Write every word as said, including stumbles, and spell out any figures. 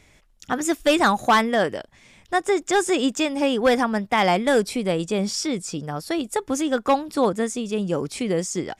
他们是非常欢乐的。那这就是一件可以为他们带来乐趣的一件事情哦，所以这不是一个工作，这是一件有趣的事啊。